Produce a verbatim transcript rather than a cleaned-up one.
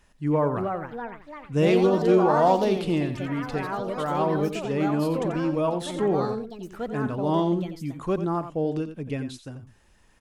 You are right. You are right. They will do all they can to retake the prowl which they know to be well stored, and alone you could not hold it against them.